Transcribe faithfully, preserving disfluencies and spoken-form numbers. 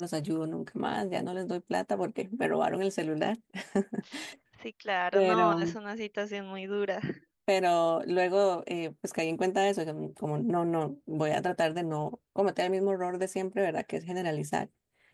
los ayudo nunca más, ya no les doy plata porque me robaron el celular. Sí, claro, no, es Pero, una situación muy dura. pero luego, eh, pues caí en cuenta de eso, que como no, no, voy a tratar de no cometer el mismo error de siempre, ¿verdad? Que es generalizar.